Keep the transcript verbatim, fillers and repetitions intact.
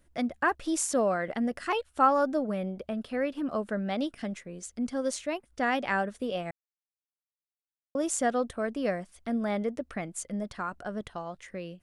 and up he soared, and the kite followed the wind and carried him over many countries until the strength died out of the air. He settled toward the earth and landed the prince in the top of a tall tree.